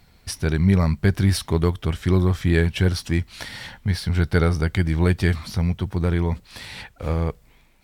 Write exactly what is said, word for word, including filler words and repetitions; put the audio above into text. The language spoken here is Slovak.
Mister Milan Petrisko, doktor filozofie, čerstvý. Myslím, že teraz, dakedy v lete, sa mu to podarilo uh,